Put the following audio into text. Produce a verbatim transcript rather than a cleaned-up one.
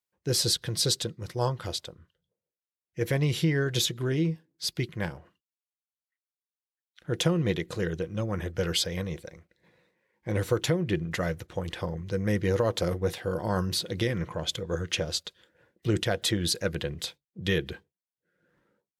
This is consistent with long custom. If any here disagree, speak now." Her tone made it clear that no one had better say anything, and if her tone didn't drive the point home, then maybe Rota, with her arms again crossed over her chest, blue tattoos evident, did.